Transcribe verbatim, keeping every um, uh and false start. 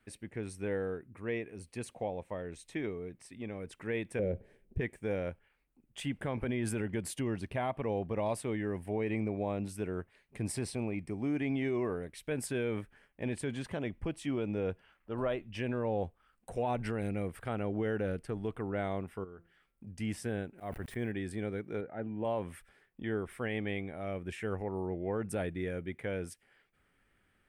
It's because they're great as disqualifiers too. It's, you know, it's great to pick the cheap companies that are good stewards of capital, but also you're avoiding the ones that are consistently diluting you or expensive. And it, so it just kind of puts you in the, the right general quadrant of kind of where to, to look around for decent opportunities. You know, the, the, I love your framing of the shareholder rewards idea, because